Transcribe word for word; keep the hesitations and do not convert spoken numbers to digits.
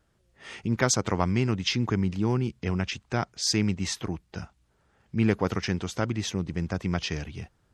In casa trova meno di cinque milioni e una città semidistrutta. millequattrocento stabili sono diventati macerie.